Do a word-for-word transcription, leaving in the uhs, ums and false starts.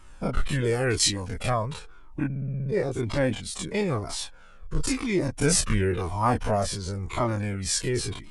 A peculiarity of the account would be advantageous to any of us, particularly at this period of high prices and culinary scarcity.